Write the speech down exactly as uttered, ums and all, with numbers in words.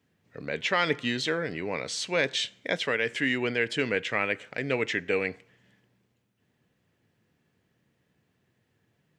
or Medtronic user and you want to switch, that's right, I threw you in there too, Medtronic. I know what you're doing.